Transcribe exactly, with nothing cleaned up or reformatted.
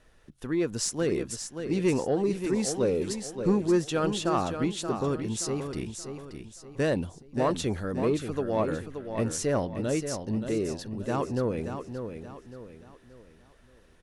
three of the slaves, leaving only three slaves, who with Jan Shah reached the boat in safety. Then, launching her, made for the water, and sailed nights and days without knowing.